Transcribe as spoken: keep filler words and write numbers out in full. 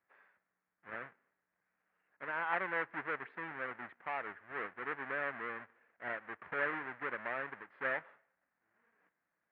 right? And I, I don't know if you've ever seen one of these potters work, but every now and then uh, the clay will get a mind of itself.